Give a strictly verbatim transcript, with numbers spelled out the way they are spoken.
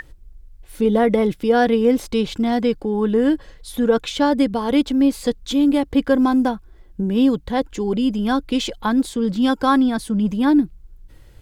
Philadelphia rail स्टेशनै दे कोल सुरक्षा दे बारे च में सच्चें गै फिकरमंद आं। में उत्थै चोरी दियां किश अनसुलझियां क्हानियां सुनी दियां न।